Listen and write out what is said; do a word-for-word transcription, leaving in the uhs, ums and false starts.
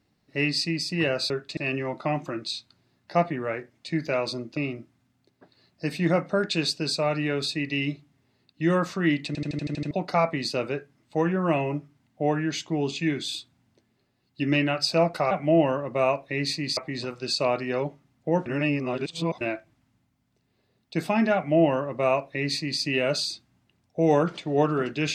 A C C S thirteenth Annual Conference, copyright two thousand thirteen. If you have purchased this audio C D, you are free to make multiple copies of it for your own or your school's use. You may not sell copies. More about A C C copies of this audio or any on the internet. To find out more about A C C S or to order additional